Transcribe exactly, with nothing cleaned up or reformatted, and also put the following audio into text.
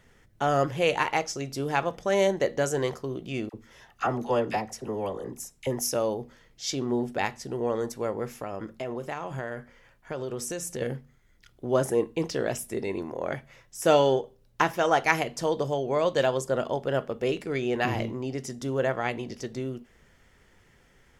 um, hey, I actually do have a plan that doesn't include you. I'm going back to New Orleans. And so she moved back to New Orleans, where we're from. And without her, her little sister wasn't interested anymore. So I felt like I had told the whole world that I was going to open up a bakery, and mm-hmm. I had needed to do whatever I needed to do.